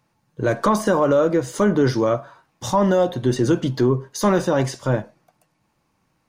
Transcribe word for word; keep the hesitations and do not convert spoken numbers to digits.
La cancérologue, folle de joie, prend note de ces hôpitaux sans le faire exprès.